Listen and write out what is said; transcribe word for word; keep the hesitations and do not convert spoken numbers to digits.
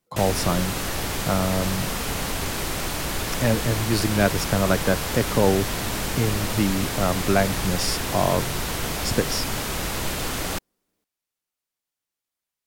call sign, um, and, and using that as kind of like that echo in the um, blankness of space.